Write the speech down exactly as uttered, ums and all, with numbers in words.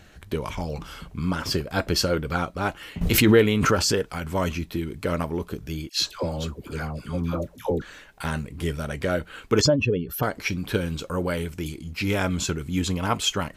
do a whole massive episode about that. If you're really interested, I advise you to go and have a look at the Stars Without Number and give that a go. But essentially, faction turns are a way of the G M sort of using an abstract